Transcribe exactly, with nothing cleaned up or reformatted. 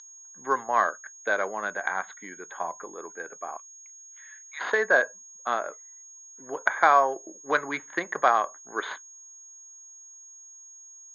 remark that I wanted to ask you to talk a little bit about. You say that uh, wh- how when we think about res-